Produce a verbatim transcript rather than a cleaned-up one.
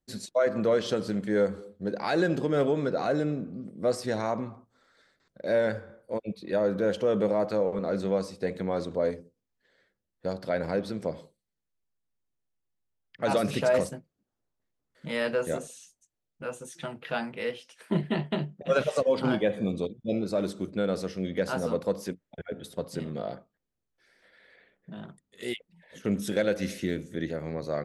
Zu zweit in Deutschland sind wir mit allem drumherum, mit allem, was wir haben. Äh, und ja, der Steuerberater und all sowas, ich denke mal so bei ja, dreieinhalb sind wir. Also Ach an du Fixkosten. Scheiße. Ja, das Ja. ist, das ist schon krank, echt. Aber das hast du aber auch schon Ah, gegessen und so. Dann ist alles gut, ne? Das hast du schon gegessen, aber Also, trotzdem, dreieinhalb ist ja, trotzdem äh, ja. eh, schon relativ viel, würde ich einfach mal sagen.